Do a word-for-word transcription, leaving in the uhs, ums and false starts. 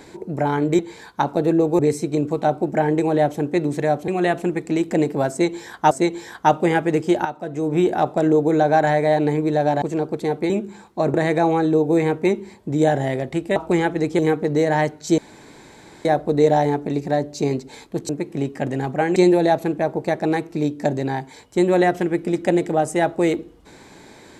Branding, आपका जो लोगो basic info, तो आपको ब्रांडिंग वाले ऑप्शन पे, दूसरे ऑप्शन वाले ऑप्शन पे क्लिक करने के बाद से आपसे आपको यहाँ पे देखिए आपका जो भी आपका लोगो लगा रहेगा या नहीं भी लगा रहा है, कुछ ना कुछ यहाँ पे और रहेगा, वहाँ लोगो यहाँ पे दिया रहेगा। ठीक है, आपको यहाँ पे देखिए यहाँ पे दे रहा है चेंज, आपको दे रहा है यहाँ पे लिख रहा है चेंज, तो चेंज पे क्लिक कर देना। ब्रांड चेंज वाले ऑप्शन पे आपको क्या करना है, क्लिक कर देना है। चेंज वाले ऑप्शन पे क्लिक करने के बाद से आपको